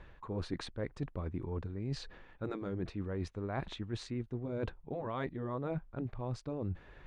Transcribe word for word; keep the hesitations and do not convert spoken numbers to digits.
of course expected by the orderlies, and the moment he raised the latch he received the word, "All right, Your Honour," and passed on.